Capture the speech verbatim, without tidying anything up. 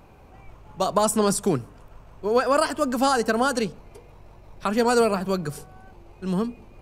باصنا مسكون. وين راح توقف هذه؟ ترى ما ادري حرفيا ما ادري وين راح توقف. المهم